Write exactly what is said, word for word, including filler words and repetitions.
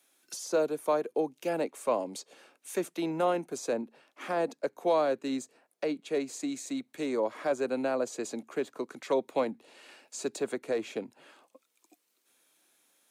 certified organic farms. fifty-nine percent had acquired these H A C C P, or Hazard Analysis and Critical Control Point certification.